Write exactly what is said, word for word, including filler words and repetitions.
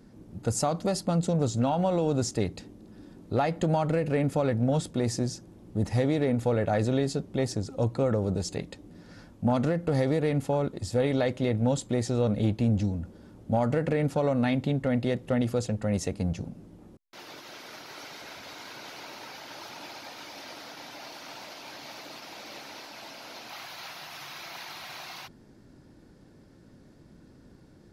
The southwest monsoon was normal over the state. Light to moderate rainfall at most places, with heavy rainfall at isolated places occurred over the state. Moderate to heavy rainfall is very likely at most places on eighteenth June. Moderate rainfall on nineteenth, twentieth, twenty-first and twenty-second June.